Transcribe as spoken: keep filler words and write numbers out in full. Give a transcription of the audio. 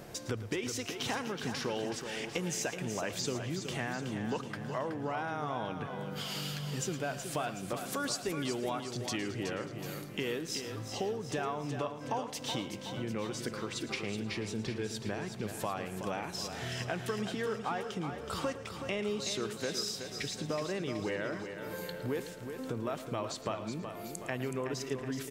the basic camera controls in Second Life so you can look around. Isn't that fun? The first thing you'll want to do here is hold down the Alt key. You notice the cursor changes into this magnifying glass, and from here I can click any surface just about anywhere with the left mouse button, and you'll notice it reflects